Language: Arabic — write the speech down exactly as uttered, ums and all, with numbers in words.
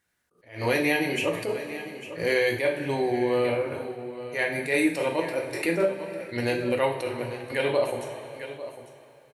عنوان يعني مش أكتر. آآ جاب له يعني جاي طلبات قد كده من الراوتر ده، جاله بقى خُبْز.